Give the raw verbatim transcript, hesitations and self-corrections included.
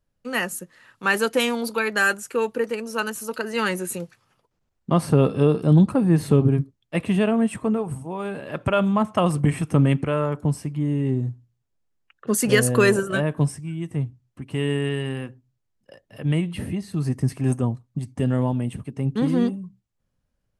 nessa. Mas eu tenho uns guardados que eu pretendo usar nessas ocasiões, assim. Nossa, eu, eu nunca vi sobre. É que geralmente quando eu vou é pra matar os bichos também, pra conseguir. Conseguir as coisas, né? É, é, conseguir item. Porque é meio difícil os itens que eles dão de ter normalmente, porque tem Uhum. que